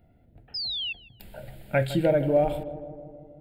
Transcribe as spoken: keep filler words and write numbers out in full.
À qui va la gloire?